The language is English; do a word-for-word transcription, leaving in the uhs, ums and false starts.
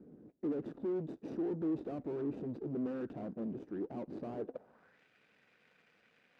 It excludes shore-based operations in the maritime industry outside